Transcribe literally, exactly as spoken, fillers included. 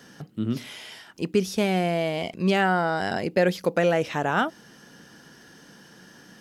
Mm-hmm. Υπήρχε μια υπέροχη κοπέλα, η Χαρά,